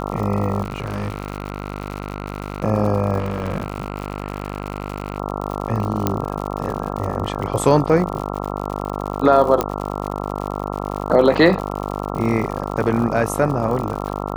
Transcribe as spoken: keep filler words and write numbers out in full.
إيه مش عارف آه ال... يعني مش الحصان طيب. لا برضه. اقول لك ايه؟ ايه طب ال- استنى هقول لك.